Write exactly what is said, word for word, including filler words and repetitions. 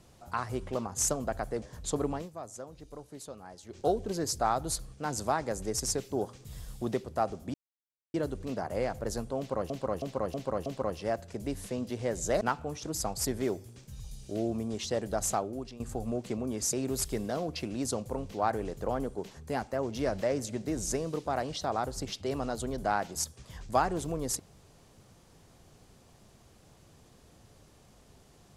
A reclamação da categoria sobre uma invasão de profissionais de outros estados nas vagas desse setor. O deputado Bira do Pindaré apresentou um, proje um, proje um, proje um, proje um projeto que defende reserva na construção civil. O Ministério da Saúde informou que municípios que não utilizam prontuário eletrônico têm até o dia dez de dezembro para instalar o sistema nas unidades. Vários municípios